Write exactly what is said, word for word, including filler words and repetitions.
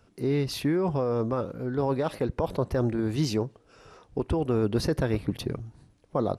et sur euh, ben, le regard qu'elle porte en termes de vision autour de, de cette agriculture. Voilà.